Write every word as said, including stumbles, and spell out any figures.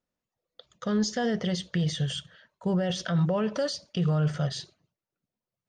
Consta de tres pisos, coberts amb voltes i golfes.